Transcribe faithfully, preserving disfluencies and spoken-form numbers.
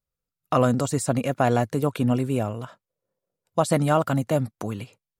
Aloin tosissani epäillä, että jokin oli vialla. Vasen jalkani temppuili.